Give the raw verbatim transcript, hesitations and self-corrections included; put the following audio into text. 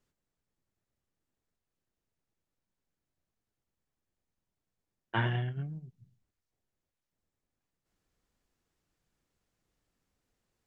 อ่า